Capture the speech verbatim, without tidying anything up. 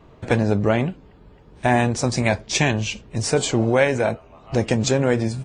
happen in the brain, and something has changed in such a way that they can generate these